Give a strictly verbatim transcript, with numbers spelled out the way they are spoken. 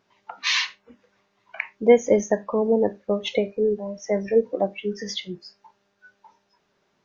This is the common approach taken by several production systems.